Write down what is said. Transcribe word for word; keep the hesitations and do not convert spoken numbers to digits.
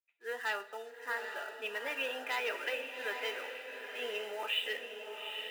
就是还有中餐的，你们那边应该有类似的这种经营模式。